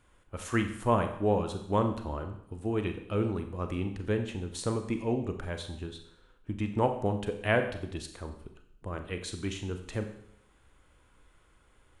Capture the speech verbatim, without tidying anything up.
A free fight was, at one time, avoided only by the intervention of some of the older passengers who did not want to add to the discomfort by an exhibition of temper.